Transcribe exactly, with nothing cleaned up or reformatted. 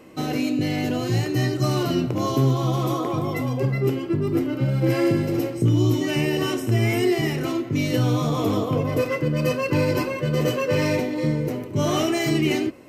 Marinero en el Golfo, su vela se le rompió con el viento.